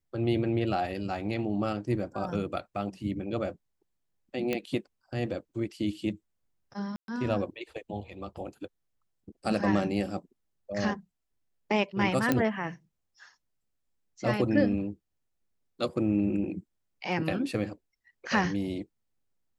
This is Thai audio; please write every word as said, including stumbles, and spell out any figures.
มันมีมันมีหลายหลายแง่มุมมากที่แบบว่าเออแบบบางทีมันก็แบบให้แง่คิดให้แบบวิธีคิดอ่ที่เราาแบบไม่เคยมองเห็นมาก่อนอะไรอะไรประมาณนี้ค่ะครับก็ค่ะแปลกใหม่มันก็สนุกมากเลยค่ะใช่แล้วคุณคือแล้วคุณแอมคุณแอมใช่ไหมครับคุณแอค่ะมมี